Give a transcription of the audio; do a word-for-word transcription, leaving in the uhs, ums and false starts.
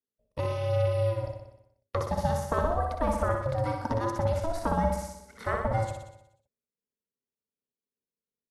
É, as pessoas falam muito mais rápido, né? Quando nós também somos falantes rápidas,